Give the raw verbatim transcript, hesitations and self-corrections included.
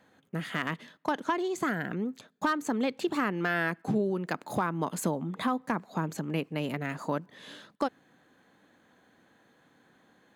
นะคะกฎข้อที่สามความสำเร็จที่ผ่านมาคูณกับความเหมาะสมเท่ากับความสำเร็จในอนาคตกฎ